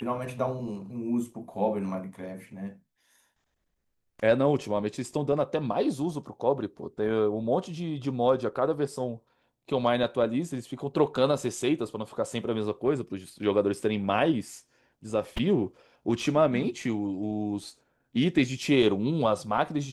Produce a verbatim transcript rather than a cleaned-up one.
finalmente dar um, um uso pro cobre no Minecraft, né? É, não, ultimamente eles estão dando até mais uso pro cobre, pô. Tem um monte de, de mod, a cada versão que o Mine atualiza, eles ficam trocando as receitas para não ficar sempre a mesma coisa, para os jogadores terem mais desafio. Ultimamente, o- os itens de Tier um, as máquinas de